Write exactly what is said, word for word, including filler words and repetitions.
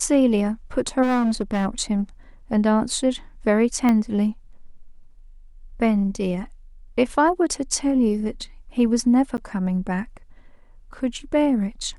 Celia put her arms about him and answered very tenderly, "Ben, dear, if I were to tell you that he was never coming back, could you bear it?"